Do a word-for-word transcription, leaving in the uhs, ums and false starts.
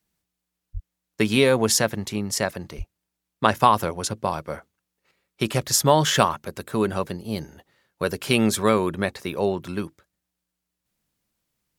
The year was seventeen seventy. My father was a barber. He kept a small shop at the Couenhoven Inn, where the King's Road met the Old Loop.